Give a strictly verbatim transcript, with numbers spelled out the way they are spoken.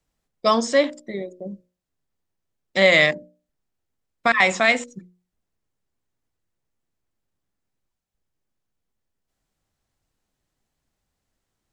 Com certeza. É, faz, faz.